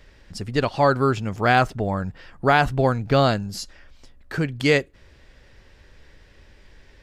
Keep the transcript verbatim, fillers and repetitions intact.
So if you did a hard version of Wrathborn, Wrathborn guns could get